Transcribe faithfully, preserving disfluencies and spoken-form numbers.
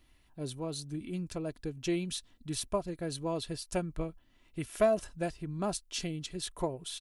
as was the intellect of James, despotic as was his temper, he felt that he must change his course.